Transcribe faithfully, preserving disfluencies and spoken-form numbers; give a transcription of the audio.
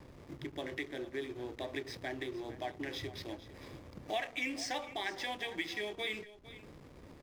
कि political will हो, public spending हो, पार्टनरशिप्स हो, और इन सब पांचों जो विषयों को इन